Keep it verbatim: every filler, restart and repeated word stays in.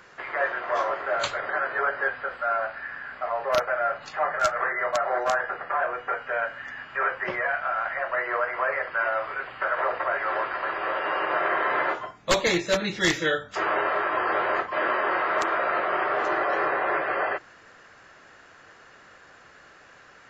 You guys as well. It's, uh, I've been kind of doing this, and uh, although I've been uh, talking on the radio my whole life as a pilot, but uh, doing the uh, ham radio anyway, and uh, it's been a real pleasure working with you. Okay, seventy-three, sir.